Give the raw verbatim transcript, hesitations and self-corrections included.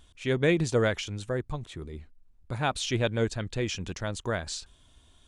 She obeyed his directions very punctually. Perhaps she had no temptation to transgress.